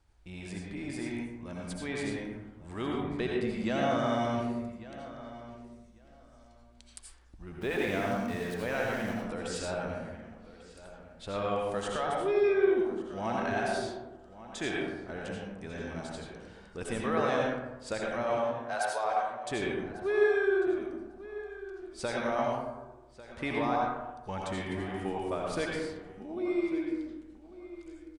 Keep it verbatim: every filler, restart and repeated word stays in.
Easy peasy, lemon squeezy, rubidium. Rubidium is way down here in number thirty-seven. So first cross, woo, one S, two, hydrogen, helium, one S two. Lithium, beryllium, second row, S block, two, woo. Second row, P block, one, two, three, four, five, six.